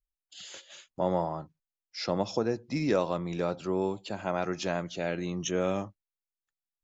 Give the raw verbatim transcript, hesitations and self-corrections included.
مامان، شما خودت دیدی آقا میلاد رو که همه رو جمع کرده اینجا؟